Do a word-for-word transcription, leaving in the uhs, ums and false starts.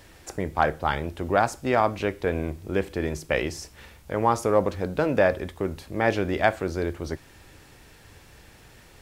Stream pipeline to grasp the object and lift it in space. And once the robot had done that, it could measure the efforts that it was